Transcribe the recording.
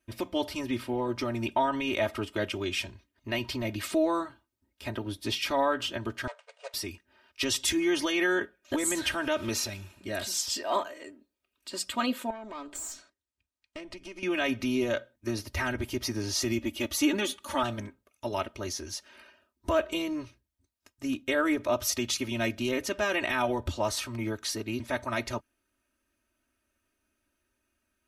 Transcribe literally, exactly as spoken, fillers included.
football teams before joining the Army after his graduation. In nineteen ninety-four, Kendall was discharged and returned to Poughkeepsie. Just two years later, That's, women turned up missing. Yes. Just, uh, just twenty-four months. And to give you an idea, there's the town of Poughkeepsie, there's the city of Poughkeepsie, and there's crime in a lot of places. But in the area of upstate, to give you an idea, it's about an hour plus from New York City. In fact, when I tell